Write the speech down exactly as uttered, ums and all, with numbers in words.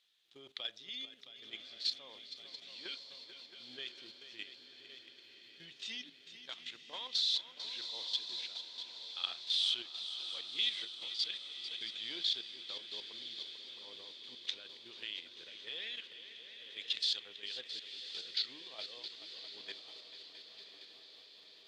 ne peut pas dire que l'existence de Dieu m'ait été utile, car je pense, je pensais déjà à ceux qui croyaient, je pensais que Dieu s'était endormi pendant toute la durée de la guerre et qu'il se réveillerait peut-être un jour alors au départ.